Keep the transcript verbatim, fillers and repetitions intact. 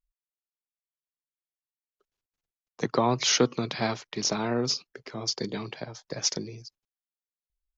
The gods should not have desires because they don't have destinies.